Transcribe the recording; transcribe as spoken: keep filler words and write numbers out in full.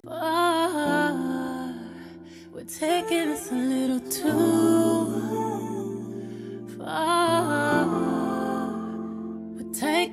But we're taking this a little too far. We're taking